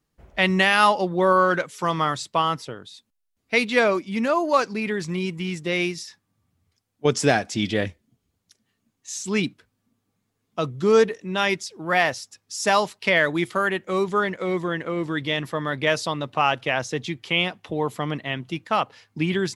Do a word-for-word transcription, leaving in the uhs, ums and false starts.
And now a word from our sponsors. Hey, Joe, you know what leaders need these days? What's that, T J? Sleep. A good night's rest, self-care. We've heard it over and over and over again from our guests on the podcast that you can't pour from an empty cup. Leaders